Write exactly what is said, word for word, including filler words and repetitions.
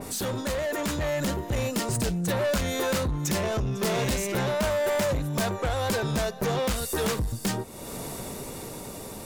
So many, many things to tell you. Tell me what is life, my brother, not go through.